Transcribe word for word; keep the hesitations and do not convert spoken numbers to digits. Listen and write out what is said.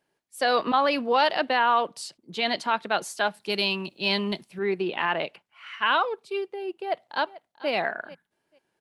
So Molly, what about, Janet talked about stuff getting in through the attic. How do they get up there?